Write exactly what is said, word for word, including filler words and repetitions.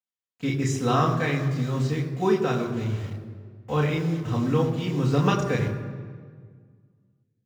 कि इस्लाम का इन चीज़ों से कोई ताल्लुक नहीं है और इन हमलों की मज़म्मत करें।